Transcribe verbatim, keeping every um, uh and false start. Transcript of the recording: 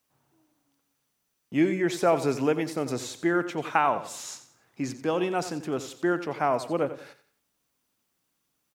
You yourselves as living stones, a spiritual house. He's building us into a spiritual house. What a